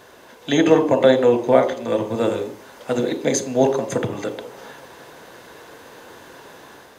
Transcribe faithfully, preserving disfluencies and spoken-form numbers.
lead role பண்ணுற இன்னொரு குவாக்டர் வரும்போது அது அது it makes more comfortable that